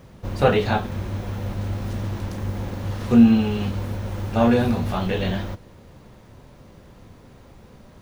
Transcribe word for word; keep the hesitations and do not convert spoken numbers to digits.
สวัสดีครับคุณเล่าเรื่องผมฟังได้เลยนะ